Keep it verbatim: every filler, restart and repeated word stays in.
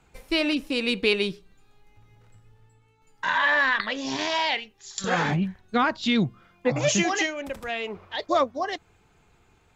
Silly, silly Billy. Ah, my head. It's... Ah, he got you. It oh, shoot you in the brain. Well, what if